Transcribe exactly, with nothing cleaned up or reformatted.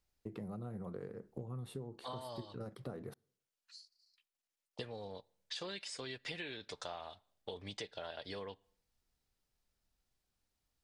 経験がないので、お話を聞かせていたああ、だきたいです。でも、正直そういうペルーとかを見てからヨーロッ